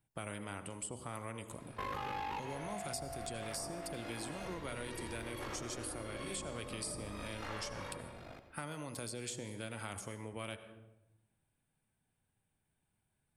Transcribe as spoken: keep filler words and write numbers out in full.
برای مردم سخنرانی کنه. اوباما وسط جلسه تلویزیون رو برای دیدن پوشش خبری شبکه سی ان ان روشن کرد. همه منتظر شنیدن حرفای مبارک